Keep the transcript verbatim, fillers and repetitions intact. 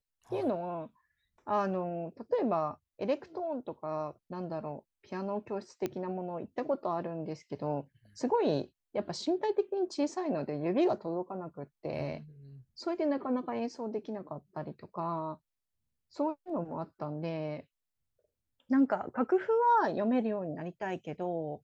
っていうのは、あの、例えば、エレクトーンとか、なんだろう、ピアノ教室的なものを行ったことあるんですけど、すごい、やっぱ身体的に小さいので指が届かなくって、それでなかなか演奏できなかったりとか、そういうのもあったんで、なんか楽譜は読めるようになりたいけど、